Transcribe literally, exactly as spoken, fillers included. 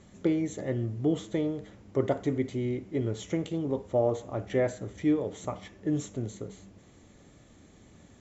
space and boosting productivity in a shrinking workforce are just a few of such instances.